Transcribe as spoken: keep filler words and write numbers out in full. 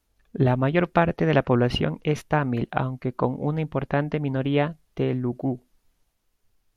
La mayor parte de la población es tamil, aunque con una importante minoría telugu.